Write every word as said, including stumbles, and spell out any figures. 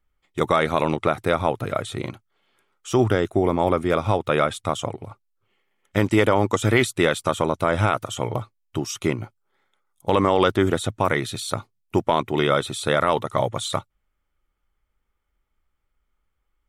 joka ei halunnut lähteä hautajaisiin. Suhde ei kuulemma ole vielä hautajaistasolla. En tiedä, onko se ristiäistasolla tai häätasolla, tuskin. Olemme olleet yhdessä Pariisissa, tupaantuliaisissa ja rautakaupassa.